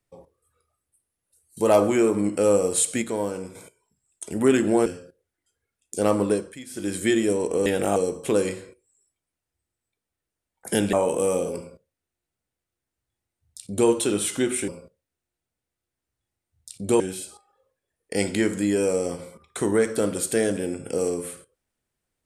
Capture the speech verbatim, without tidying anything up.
But I will uh, speak on really one, and I'm gonna let a piece of this video uh, and I'll uh, play, and I'll uh, go to the scripture, go and give the uh, correct understanding of